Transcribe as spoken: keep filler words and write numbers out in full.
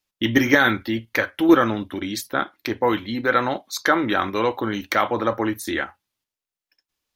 I briganti catturano un turista che poi liberano scambiandolo con il capo della polizia.